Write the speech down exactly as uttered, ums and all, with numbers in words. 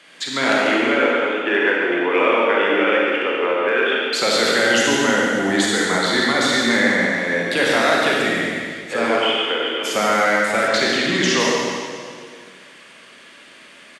Σήμερα είμαι και κατηγορά, καλημέρα και στους ακροατές. Σας ευχαριστούμε που είστε μαζί μας. Είναι και χαρά και τιμή. Θα, θα, θα ξεκινήσω